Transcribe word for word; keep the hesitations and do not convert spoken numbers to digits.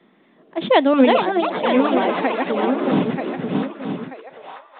Actually, I don't really like I don't like cartoons.